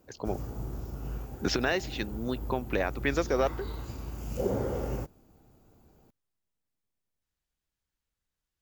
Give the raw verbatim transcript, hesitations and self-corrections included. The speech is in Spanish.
Es como, es una decisión muy compleja. ¿Tú piensas casarte?